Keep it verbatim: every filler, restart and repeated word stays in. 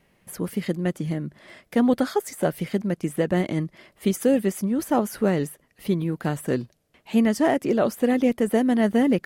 وفي خدمتهم كمتخصصة في خدمة الزبائن في سيرفيس نيو ساوث ويلز في نيوكاسل. حين جاءت إلى أستراليا تزامن ذلك